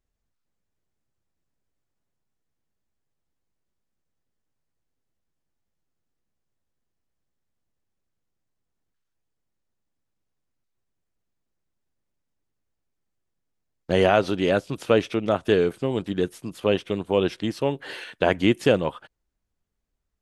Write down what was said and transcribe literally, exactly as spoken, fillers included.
Naja, also die ersten zwei Stunden nach der Eröffnung und die letzten zwei Stunden vor der Schließung, da geht's ja noch.